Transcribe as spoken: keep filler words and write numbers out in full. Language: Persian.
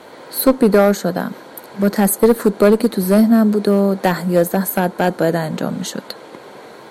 صبح بیدار شدم با تصویر فوتبالی که تو ذهنم بود و ده یازده ساعت بعد باید انجام می شد.